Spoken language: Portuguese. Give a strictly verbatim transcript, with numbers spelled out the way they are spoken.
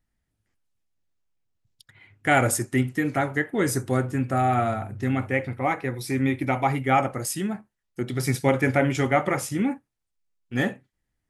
Cara, você tem que tentar qualquer coisa. Você pode tentar. Tem uma técnica lá que é você meio que dar barrigada pra cima. Então, tipo assim, você pode tentar me jogar pra cima, né?